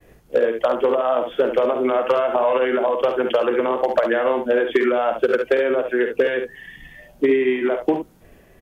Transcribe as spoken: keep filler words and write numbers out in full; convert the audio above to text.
Eh, tanto la Central Nacional Trabajadora y las otras centrales que nos acompañaron, es decir, la C P T, la C G T y la C U T,